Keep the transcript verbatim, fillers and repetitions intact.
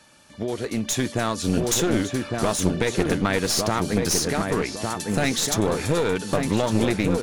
Water in two thousand two, Russell Beckett had made a startling discovery thanks to a herd of long-living